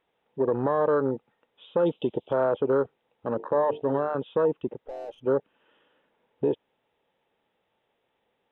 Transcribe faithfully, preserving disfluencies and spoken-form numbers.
with a modern safety capacitor, an across the line safety capacitor. This